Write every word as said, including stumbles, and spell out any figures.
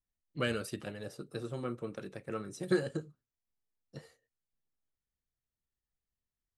Bueno, sí, también eso, eso es un buen punto ahorita que lo mencionas.